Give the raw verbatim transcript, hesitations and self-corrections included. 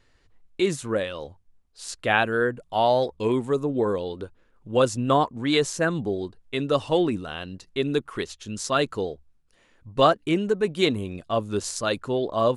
Israel, scattered all over the world, was not reassembled in the Holy Land in the Christian cycle, but in the beginning of the cycle of